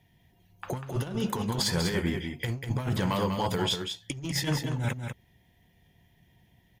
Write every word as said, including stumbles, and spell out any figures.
Cuando Danny conoce a Debbie en un bar llamado Mother's, inician una